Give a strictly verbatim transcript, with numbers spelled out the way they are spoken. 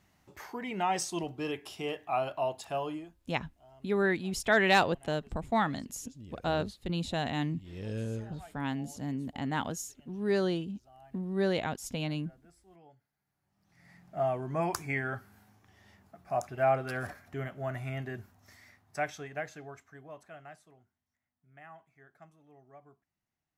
Pretty nice little bit of kit, I, I'll tell you. Yeah. You were you started out with the performance yes. of Phoenicia and yes. her friends, and, and that was really, really outstanding. This little uh, remote here, I popped it out of there, doing it one-handed. It's actually it actually works pretty well. It's got a nice little mount here. It comes with a little rubber